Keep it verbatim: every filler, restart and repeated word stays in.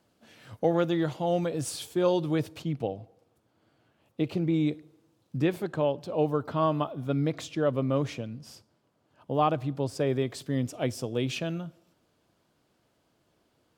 or whether your home is filled with people, it can be difficult to overcome the mixture of emotions. A lot of people say they experience isolation.